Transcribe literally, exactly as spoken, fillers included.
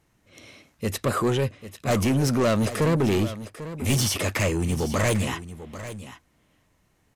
Это, похоже, один из главных кораблей. Видите, какая у него броня?